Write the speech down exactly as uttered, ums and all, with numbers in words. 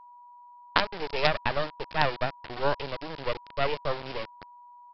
Antes de llegar al Once Caldas, jugó en la Liga Universitaria estadounidense.